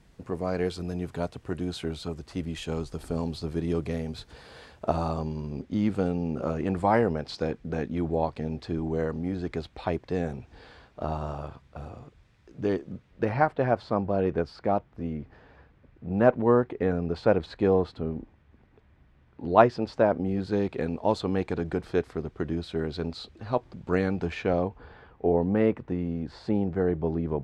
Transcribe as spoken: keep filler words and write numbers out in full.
providers, and then you've got the producers of the T V shows, the films, the video games, um, even uh, environments that, that you walk into where music is piped in. Uh, uh, they, they have to have somebody that's got the network and the set of skills to license that music and also make it a good fit for the producers and help brand the show or make the scene very believable.